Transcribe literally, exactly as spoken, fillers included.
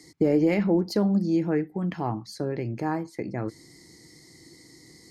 爺爺好鍾意去觀塘瑞寧街食油